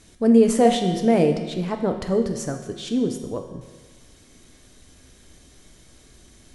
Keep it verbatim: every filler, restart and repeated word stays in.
When the assertion was made, she had not told herself that she was the woman.